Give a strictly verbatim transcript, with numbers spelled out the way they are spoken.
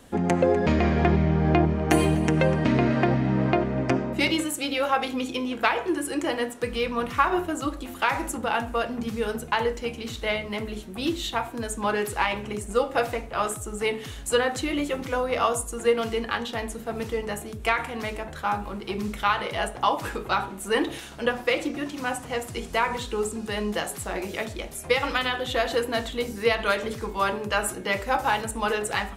Für dieses Video habe ich mich in die Weiten des Internets begeben und habe versucht, die Frage zu beantworten, die wir uns alle täglich stellen, nämlich wie schaffen es Models eigentlich, so perfekt auszusehen, so natürlich und glowy auszusehen und den Anschein zu vermitteln, dass sie gar kein Make-up tragen und eben gerade erst aufgewacht sind. Und auf welche Beauty-Must-Haves ich da gestoßen bin, das zeige ich euch jetzt. Während meiner Recherche ist natürlich sehr deutlich geworden, dass der Körper eines Models einfach